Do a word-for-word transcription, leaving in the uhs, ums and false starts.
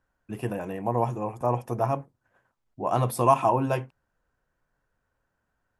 لكده يعني. مره واحده رحت رحت دهب، وانا بصراحه اقول لك